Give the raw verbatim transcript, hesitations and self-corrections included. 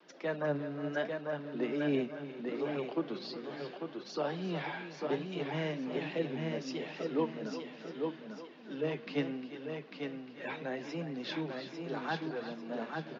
مسكنا لإيه؟ لروح القدس. صحيح الإيمان يحل المسيح في قلوبنا، لكن لكن احنا عايزين نشوف العدل لما عدل